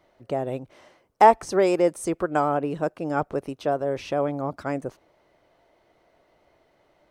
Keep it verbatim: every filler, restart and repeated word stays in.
getting X-rated, super naughty, hooking up with each other, showing all kinds of